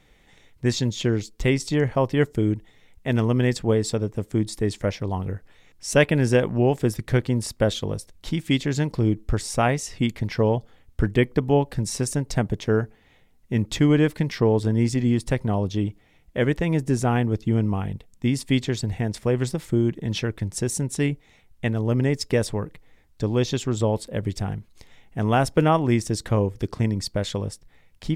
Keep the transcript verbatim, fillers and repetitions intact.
This ensures tastier, healthier food and eliminates waste so that the food stays fresher longer. Second is that Wolf is the cooking specialist. Key features include precise heat control, predictable, consistent temperature, intuitive controls, and easy-to-use technology. Everything is designed with you in mind. These features enhance flavors of food, ensure consistency, and eliminates guesswork. Delicious results every time. And last but not least is Cove, the cleaning specialist. Key